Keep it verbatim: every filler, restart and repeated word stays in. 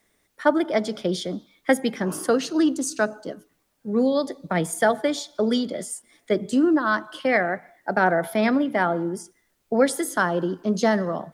Public education has become socially destructive, ruled by selfish elitists that do not care about our family values or society in general.